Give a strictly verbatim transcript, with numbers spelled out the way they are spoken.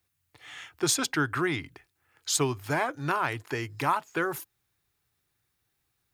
The sister agreed. So that night they got their